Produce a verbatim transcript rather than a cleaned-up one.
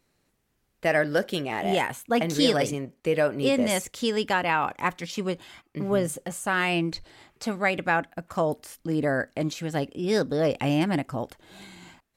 that are looking at it. Yes, like and Keely. Realizing they don't need In this. In this, Keely got out after she was, mm-hmm. was assigned to write about a cult leader. And she was like, ew, boy, I am in a cult.